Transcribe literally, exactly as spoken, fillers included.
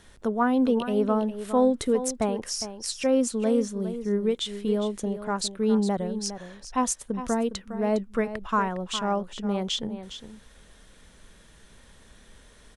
The winding Avon, full to its banks, strays lazily through rich fields and across green meadows, past the bright red brick pile of Charlotte Mansion.